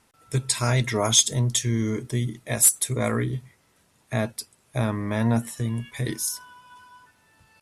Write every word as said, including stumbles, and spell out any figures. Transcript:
The tide rushed into the estuary at a menacing pace.